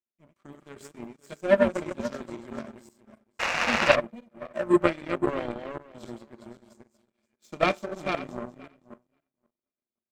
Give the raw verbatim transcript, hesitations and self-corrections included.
improve their sleeves. Because everybody deserves a good sleeve. Everybody in the world deserves a good sleeve. So that's what's happening.